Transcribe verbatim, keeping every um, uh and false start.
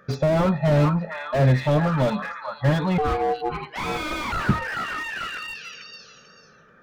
was found hanged at his home in London. Apparently